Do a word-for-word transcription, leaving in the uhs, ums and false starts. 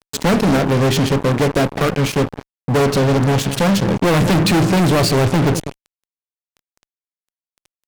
strengthen that relationship or get that partnership built a little more substantially? Well, I think two things, Russell. I think it's